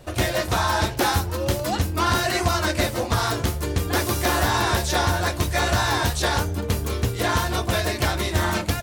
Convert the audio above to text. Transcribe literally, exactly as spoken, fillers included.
¿Qué le falta? Marihuana que fumar. La cucaracha, la cucaracha, ya no puede caminar.